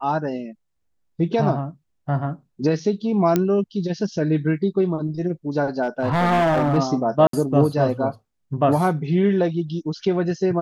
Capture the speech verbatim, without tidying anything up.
आ रहे हैं, ठीक है हाँ ना। हाँ हाँ हाँ जैसे कि मान लो कि जैसे सेलिब्रिटी कोई मंदिर में पूजा जाता है करने, ऑब्वियस सी हाँ, बात है, बस अगर वो बस बस जाएगा बस बस। वहां भीड़ लगेगी, उसके वजह से